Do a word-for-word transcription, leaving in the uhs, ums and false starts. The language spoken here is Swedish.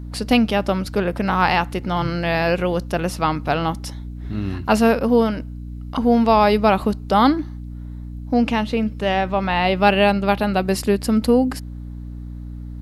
Så tänker jag att de skulle kunna ha ätit någon rot eller svamp eller något. Mm. Alltså hon, hon var ju bara sjutton. Hon kanske inte var med i varenda, varenda beslut som togs.